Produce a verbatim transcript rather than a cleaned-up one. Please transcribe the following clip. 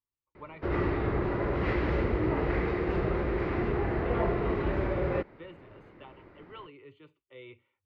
When I business, that it really is just a